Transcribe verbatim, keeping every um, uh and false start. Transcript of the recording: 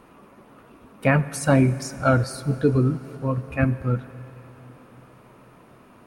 Campsites are suitable for camper.